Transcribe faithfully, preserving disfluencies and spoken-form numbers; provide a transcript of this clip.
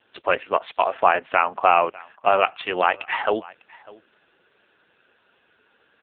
to places like Spotify and SoundCloud are actually like help